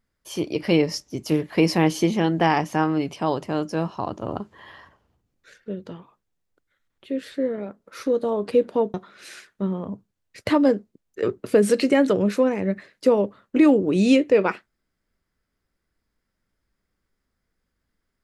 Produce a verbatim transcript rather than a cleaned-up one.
其也可以，就是可以算是新生代 assembly 里跳舞跳的最好的了。是的，就是说到 K-pop，嗯，他们呃粉丝之间怎么说来着？叫六五一，对吧？